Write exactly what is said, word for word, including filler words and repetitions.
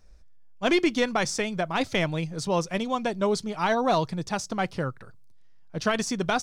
Let me begin by saying that my family, as well as anyone that knows me I R L, can attest to my character. I try to see the best